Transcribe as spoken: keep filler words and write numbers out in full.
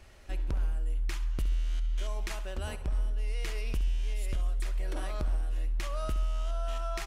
like Miley. Don't pop it like Miley. Start talking like Miley.